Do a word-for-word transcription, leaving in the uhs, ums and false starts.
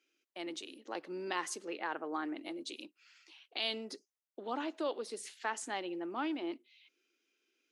energy, like massively out of alignment energy. And what I thought was just fascinating in the moment,